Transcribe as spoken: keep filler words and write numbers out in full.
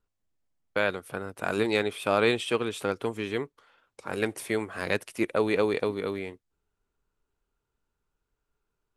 فعلا فانا اتعلمت يعني في شهرين الشغل اللي اشتغلتهم في الجيم، اتعلمت فيهم حاجات كتير قوي قوي قوي قوي يعني.